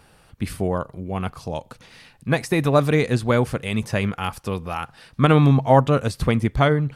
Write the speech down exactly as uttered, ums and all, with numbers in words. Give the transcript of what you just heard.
before one o'clock. Next day delivery as well for any time after that. Minimum order is twenty pounds.